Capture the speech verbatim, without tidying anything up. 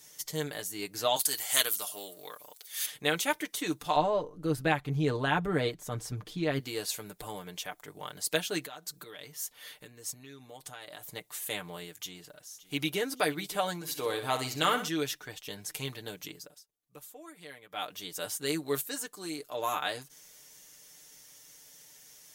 him as the exalted head of the whole world. Now in chapter two, Paul goes back and he elaborates on some key ideas from the poem in chapter one, especially God's grace in this new multi-ethnic family of Jesus. He begins by retelling the story of how these non-Jewish Christians came to know Jesus. Before hearing about Jesus, they were physically alive